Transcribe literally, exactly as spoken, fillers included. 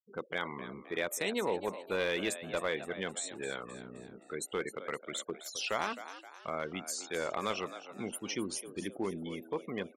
прям переоценивал. Вот если давай вернемся к истории, которая происходит в США, ведь она же ну, случилась далеко не в тот момент,